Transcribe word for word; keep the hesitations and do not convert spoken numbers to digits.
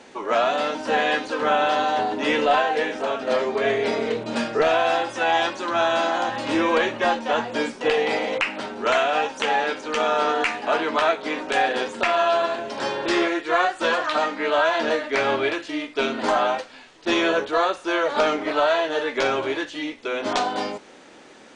Run, Samson, run, Delilah is on her way. Run, Samson, run, you ain't got time to stay. Run, Samson, run, on your mark is better start. Till you draws a hungry lion, a girl with a cheating heart. Till you draws a hungry lion, a girl with a cheating heart.